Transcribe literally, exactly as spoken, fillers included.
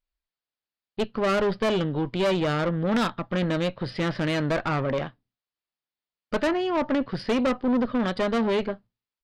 एक वार उसका लंगोटिया यार मोहना अपने नवे खुस्सियां सने अंदर आ वड़िया। पता नहीं वो अपने खुस्से ही बापू नूं दिखाउणा चाहता होएगा